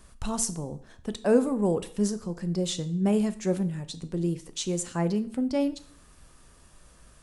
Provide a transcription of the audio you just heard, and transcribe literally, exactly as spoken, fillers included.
possible that overwrought physical condition may have driven her to the belief that she is hiding from danger?